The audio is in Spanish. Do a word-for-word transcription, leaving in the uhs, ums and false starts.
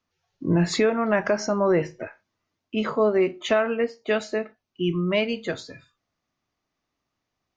Nació en una casa modesta, hijo de Charles Joseph y Mary Joseph.